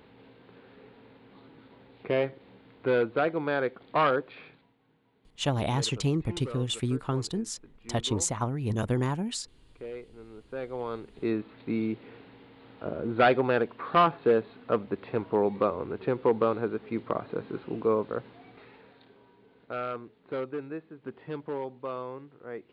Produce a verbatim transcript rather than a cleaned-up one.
Okay, the zygomatic arch. Shall I ascertain particulars for you, Constance, touching salary and other matters? Okay, and then the second one is the uh, zygomatic process of the temporal bone. The temporal bone has a few processes we'll go over. Um, so then this is the temporal bone right